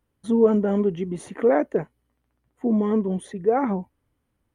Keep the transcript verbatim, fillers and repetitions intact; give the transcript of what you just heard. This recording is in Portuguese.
Azul andando de bicicleta? fumando um cigarro?